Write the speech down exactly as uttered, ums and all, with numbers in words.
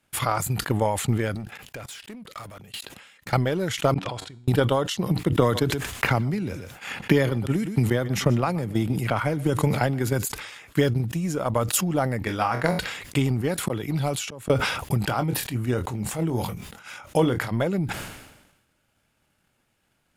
phrasend geworfen werden. Das stimmt aber nicht. Kamelle stammt aus dem Niederdeutschen und bedeutet Kamille. Deren Blüten werden schon lange wegen ihrer Heilwirkung eingesetzt. Werden diese aber zu lange gelagert, gehen wertvolle Inhaltsstoffe und damit die Wirkung verloren. Olle Kamellen